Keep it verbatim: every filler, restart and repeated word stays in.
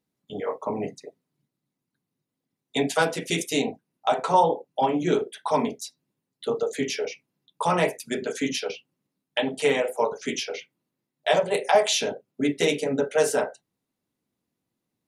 in your community. In twenty fifteen, I call on you to commit to the future, connect with the future, and care for the future. Every action we take in the present